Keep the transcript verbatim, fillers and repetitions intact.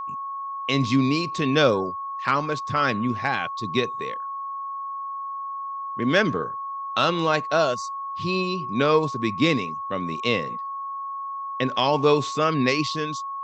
and you need to know how much time you have to get there. Remember, unlike us, he knows the beginning from the end. And although some nations